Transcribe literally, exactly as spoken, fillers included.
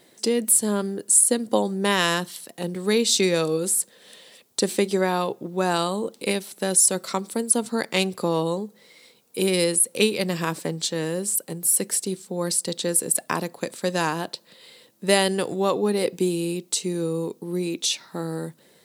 did some simple math and ratios to figure out, well, if the circumference of her ankle is eight and a half inches and sixty-four stitches is adequate for that, then what would it be to reach her